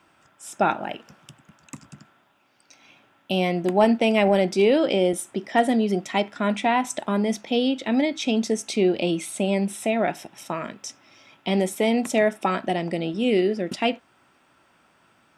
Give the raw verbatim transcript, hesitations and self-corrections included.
Spotlight. And the one thing I want to do is, because I'm using type contrast on this page, I'm going to change this to a sans serif font. And the sans serif font that I'm going to use, or type,